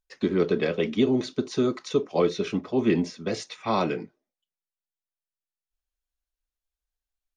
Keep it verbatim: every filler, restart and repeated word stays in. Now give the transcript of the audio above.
gehörte der Regierungsbezirk zur preußischen Provinz Westfalen.